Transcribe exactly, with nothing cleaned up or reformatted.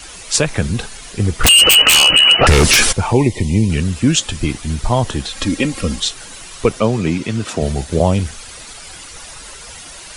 Second, in the Church, the Holy Communion used to be imparted to infants, but only in the form of wine.